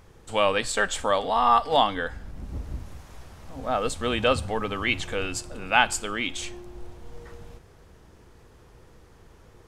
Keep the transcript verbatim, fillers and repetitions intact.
Well, they search for a lot longer. Oh, wow, this really does border the reach, because that's the reach.